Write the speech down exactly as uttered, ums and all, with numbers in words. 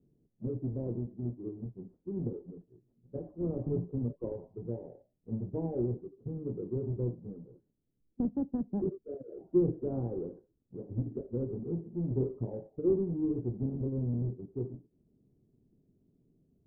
Most of all these Negroes and steamboat missiles. That's when I first came across Duval. And Duval was the king of the riverboat members. this guy, this guy was, well, he's got, there's an interesting book called thirty years of Gambling in the Mississippi.